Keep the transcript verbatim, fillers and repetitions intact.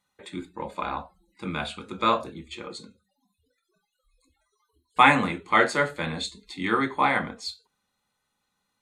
tooth profile to mesh with the belt that you've chosen. Finally, parts are finished to your requirements.